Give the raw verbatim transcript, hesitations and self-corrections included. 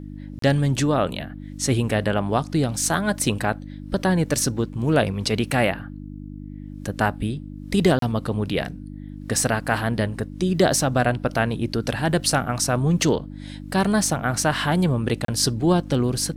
dan menjualnya, sehingga dalam waktu yang sangat singkat, petani tersebut mulai menjadi kaya. Tetapi, tidak lama kemudian, keserakahan dan ketidaksabaran petani itu terhadap sang angsa muncul, karena sang angsa hanya memberikan sebuah telur setiap